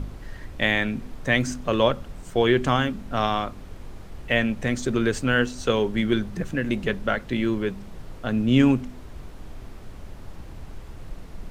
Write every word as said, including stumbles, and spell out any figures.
And thanks a lot for your time. Uh, and thanks to the listeners. So we will definitely get back to you with a new